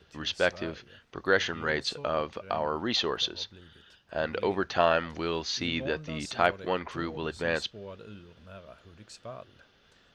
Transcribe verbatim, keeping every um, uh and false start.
respective progression rates of our resources. And over time we'll see that the Type one crew will advance